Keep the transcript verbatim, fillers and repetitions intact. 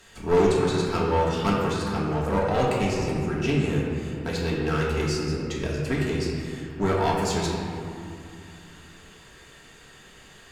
Rhodes versus Commonwealth, Hunt versus Commonwealth are all cases in Virginia, nineteen ninety-nine cases and two thousand three case, where officers